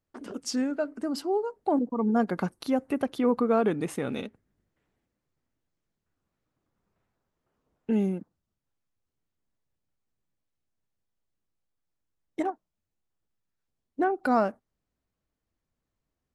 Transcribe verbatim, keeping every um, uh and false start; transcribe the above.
あと中学、でも小学校の頃もなんか楽器やってた記憶があるんですよね。ええ。いや、なんか、